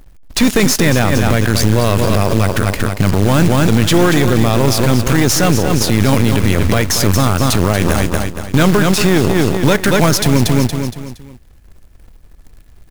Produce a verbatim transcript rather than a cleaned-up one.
Two things stand out that bikers love about Lectric. Number one, the majority of their models come pre-assembled, so you don't need to be a bike savant to ride them. Number two, Lectric wants to